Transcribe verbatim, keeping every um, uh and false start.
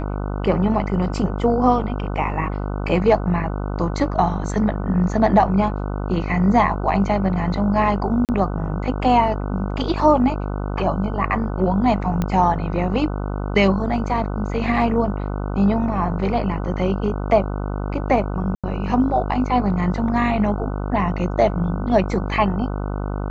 kiểu như mọi thứ nó chỉnh chu hơn ấy, kể cả là cái việc mà tổ chức ở sân vận sân vận động nha, thì khán giả của Anh Trai Vượt Ngàn Chông Gai cũng được take care kỹ hơn ấy, kiểu như là ăn uống này, phòng chờ này, vé vi ai pi đều hơn Anh Trai Say Hi luôn. Thế nhưng mà với lại là tôi thấy cái tệp cái tệp mà người hâm mộ Anh Trai Vượt Ngàn Chông Gai nó cũng là cái tệp người trưởng thành ấy,